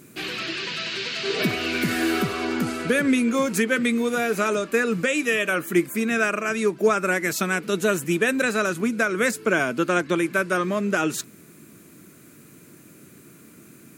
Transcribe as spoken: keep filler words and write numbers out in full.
Benvinguts i benvingudes a l'Hotel Vader, el Friccine de Ràdio quatre, que sona tots els divendres a les vuit del vespre. Tota l'actualitat del món dels